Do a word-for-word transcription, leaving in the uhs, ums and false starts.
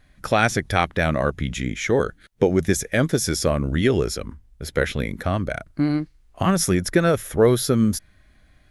Classic top-down R P G, sure, but with this emphasis on realism, especially in combat. Mm. Honestly, it's going to throw some